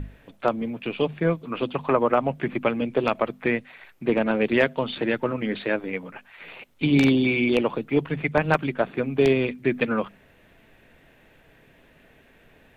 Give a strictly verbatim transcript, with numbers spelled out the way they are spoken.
también muchos socios. Nosotros colaboramos principalmente en la parte de ganadería con SERIA con la Universidad de Évora. Y el objetivo principal es la aplicación de, de tecnología